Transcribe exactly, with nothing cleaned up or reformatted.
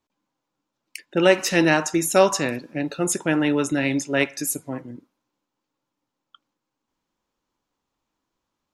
The lake turned out to be salted and consequently was named Lake Disappointment.